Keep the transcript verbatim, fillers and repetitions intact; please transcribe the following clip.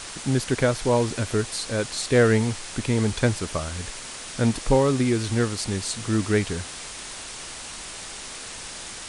Mister Caswell's efforts at staring became intensified, and poor Leah's nervousness grew greater.